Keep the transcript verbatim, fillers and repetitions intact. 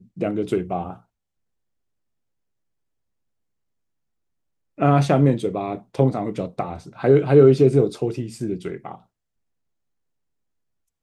两个嘴巴，那它下面嘴巴通常会比较大，还有还有一些是有抽屉式的嘴巴。